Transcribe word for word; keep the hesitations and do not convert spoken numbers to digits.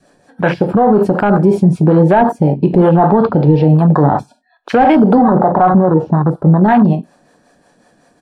Расшифровывается как десенсибилизация и переработка движением глаз. Человек думает о травмирующем воспоминании